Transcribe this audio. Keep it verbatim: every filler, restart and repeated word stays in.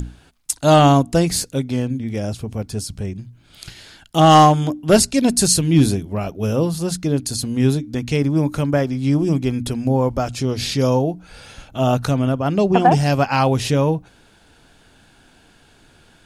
Uh, thanks again, you guys, for participating. Um, let's get into some music, Rockwells. Let's get into some music. Then, Katie, we're going to come back to you. We're going to get into more about your show uh, coming up. I know we okay. only have an hour show.